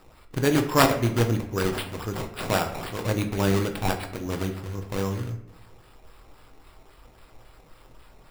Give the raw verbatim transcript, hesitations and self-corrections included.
Could any credit be given to Grace for her success, or any blame attached to Lily for her failure?